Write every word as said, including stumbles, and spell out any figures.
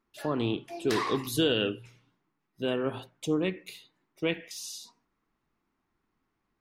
funny to observe the rhetoric tricks